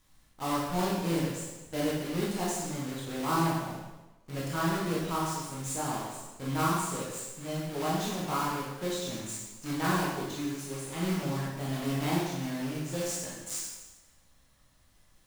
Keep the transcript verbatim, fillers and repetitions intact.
Our point is that if the New Testament is reliable, in the time of the apostles themselves, the Gnostics, an influential body of Christians, denied that Jesus was any more than an imaginary existence.